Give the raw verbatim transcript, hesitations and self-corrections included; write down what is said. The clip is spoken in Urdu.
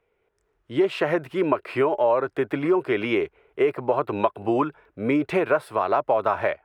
یہ شہد کی مکھیوں اور تتلیوں کے لیے ایک بہت مقبول میٹھے رس والا پودا ہے۔